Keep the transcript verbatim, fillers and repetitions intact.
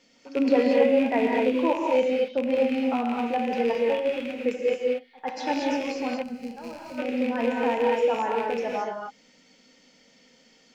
तुम जल्दी-जल्दी डायरी लिखो फिर तुम्हें अ, मतलब मुझे लगता है कि तुम्हें फिर से अच्छा महसूस होने लगेगा और तुम्हें तुम्हारे सारे सवालों का जवाब